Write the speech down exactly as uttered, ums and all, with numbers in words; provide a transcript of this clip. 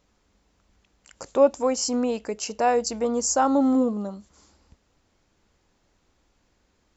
кто твой семейка читаю тебя не самым умным